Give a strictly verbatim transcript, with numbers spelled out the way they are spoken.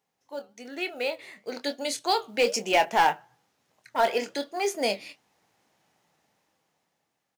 को दिल्ली में इल्तुतमिश को बेच दिया था और इल्तुतमिश ने